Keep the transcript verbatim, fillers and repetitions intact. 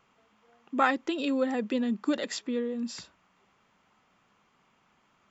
but I think IT would have been A good experience